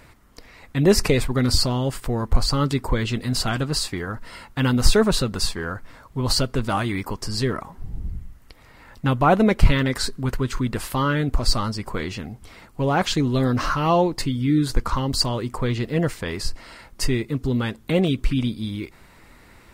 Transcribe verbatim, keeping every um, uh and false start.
In this case, we're going to solve for Poisson's equation inside of a sphere, and on the surface of the sphere, we will set the value equal to zero. Now, by the mechanics with which we define Poisson's equation, we'll actually learn how to use the COMSOL equation interface to implement any P D E